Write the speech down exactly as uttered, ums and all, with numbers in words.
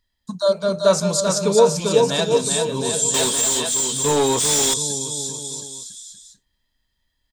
Da, da, das músicas que eu ouvia, né? Dos, dos, dos,